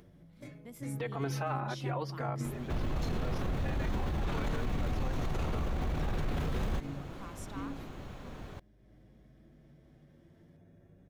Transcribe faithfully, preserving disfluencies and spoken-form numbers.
Der Kommissar hat die Ausgaben in Bezug auf das Playback